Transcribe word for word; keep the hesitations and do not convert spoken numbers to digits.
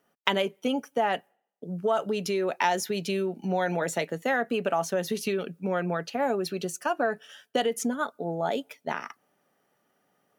And I think that what we do as we do more and more psychotherapy, but also as we do more and more tarot, is we discover that it's not like that.